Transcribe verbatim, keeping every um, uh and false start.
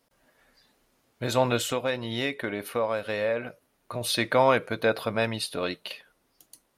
Mais on ne saurait nier que l'effort est réel, conséquent et peut-être même historique.